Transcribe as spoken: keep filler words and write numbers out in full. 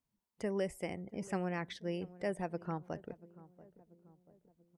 to listen if someone actually does have a conflict with